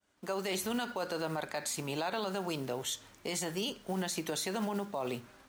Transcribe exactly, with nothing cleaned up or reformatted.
Gaudeix d'una quota de mercat similar a la de Windows, és a dir, una situació de monopoli.